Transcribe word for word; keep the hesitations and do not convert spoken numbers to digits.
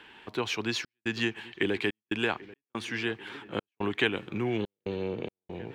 sur des sujets dédiés et la qualité de l'air est un sujet euh, sur lequel nous on, on,